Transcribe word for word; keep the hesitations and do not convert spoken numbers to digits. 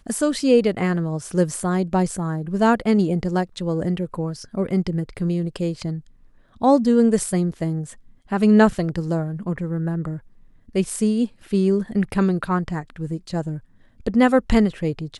Associated animals live side by side without any intellectual intercourse or intimate communication, all doing the same things, having nothing to learn or to remember. They see, feel, and come in contact with each other, but never penetrate each